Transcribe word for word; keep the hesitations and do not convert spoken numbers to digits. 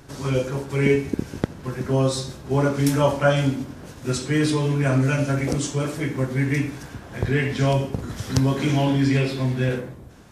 parade, but it was over a period of time. The space was only one hundred thirty-two square feet, but we did a great job in working all these years from there.